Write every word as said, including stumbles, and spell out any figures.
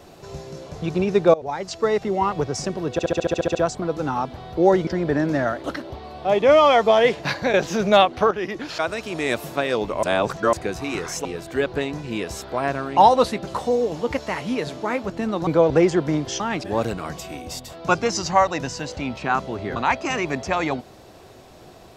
You can either go wide spray if you want with a simple adjustment of the knob, or you can stream it in there. Look at how you doing, everybody? This is not pretty. I think he may have failed Al because he is he is dripping, he is splattering. All those people, Cole, look at that. He is right within the go laser beam shines. What an artiste. But this is hardly the Sistine Chapel here. And I can't even tell you